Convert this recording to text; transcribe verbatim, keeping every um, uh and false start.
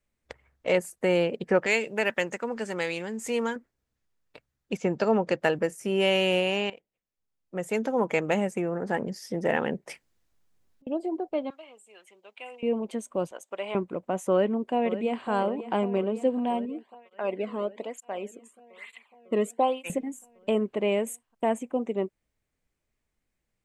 Este, y creo que de repente como que se me vino encima y siento como que tal vez sí he- me siento como que he envejecido unos años, sinceramente. Yo no siento que haya envejecido, siento que ha vivido muchas cosas. Por ejemplo, pasó de nunca haber viajado a en menos de un año haber viajado a tres países. Tres Sí. países en tres casi continentes.